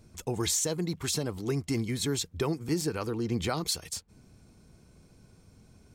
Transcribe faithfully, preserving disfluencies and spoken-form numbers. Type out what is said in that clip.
Over seventy percent of LinkedIn users don't visit other leading job sites.